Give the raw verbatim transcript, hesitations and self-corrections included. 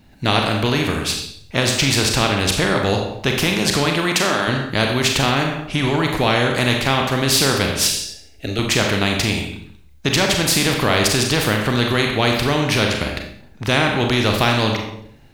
not unbelievers. As Jesus taught in his parable, the king is going to return, at which time he will require an account from his servants, in Luke chapter nineteen. The judgment seat of Christ is different from the great white throne judgment. That will be the final